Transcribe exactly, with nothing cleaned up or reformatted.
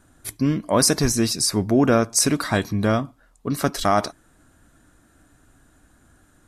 äußerte sich Swoboda zurückhaltender und vertrat